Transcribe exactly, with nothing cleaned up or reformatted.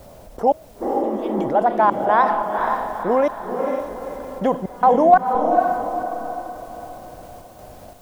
พรุ่งนี้หยุดราชการนะรู้หรือหยุดเอาด้วย